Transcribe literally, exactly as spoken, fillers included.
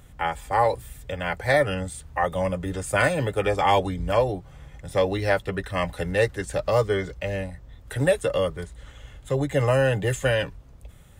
our thoughts and our patterns are going to be the same because that's all we know. And so we have to become connected to others and connect to others so we can learn different